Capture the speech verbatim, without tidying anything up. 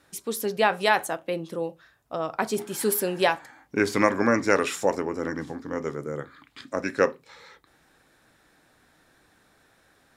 dispus să-și dea viața pentru uh, acest Iisus înviat. Este un argument iarăși foarte puternic din punctul meu de vedere. Adică